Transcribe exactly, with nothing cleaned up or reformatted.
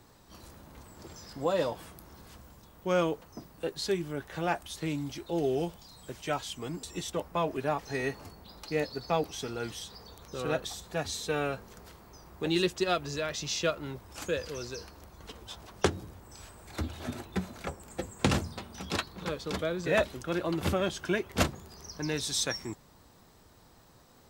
It's way off. Well, it's either a collapsed hinge or adjustment. It's not bolted up here. Yeah, the bolts are loose. All so right. that's that's. Uh, when you lift it up, does it actually shut and fit, or is it? No, it's not bad, is it? Yeah, we've got it on the first click, and there's the second.